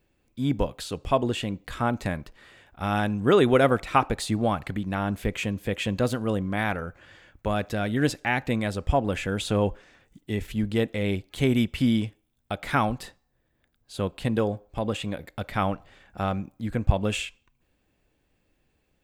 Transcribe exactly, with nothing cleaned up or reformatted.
ebooks, so publishing content on really whatever topics you want. It could be nonfiction, fiction, doesn't really matter. But uh, you're just acting as a publisher. So if you get a K D P account, so Kindle publishing account, um, you can publish